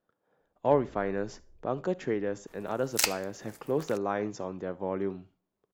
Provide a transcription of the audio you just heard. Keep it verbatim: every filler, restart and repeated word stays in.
all refiners bunker traders and other suppliers have closed the lines on their volume